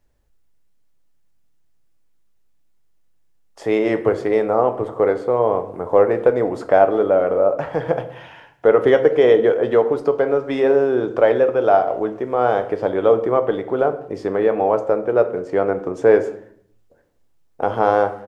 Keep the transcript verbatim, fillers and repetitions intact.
Sí, pues sí, no, pues por eso mejor ahorita ni buscarle, la verdad. Pero fíjate que yo, yo justo apenas vi el tráiler de la última, que salió la última película y sí me llamó bastante la atención, entonces, ajá.